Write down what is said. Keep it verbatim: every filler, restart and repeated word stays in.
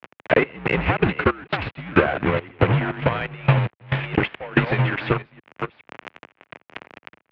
Right? And having courage to do that, right? When you're finding there's parties in your circle